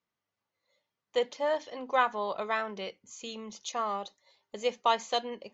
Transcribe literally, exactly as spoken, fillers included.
The turf and gravel around it seemed charred, as if by sudden exposure.